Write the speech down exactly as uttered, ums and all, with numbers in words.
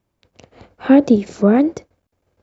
Howdy, friend.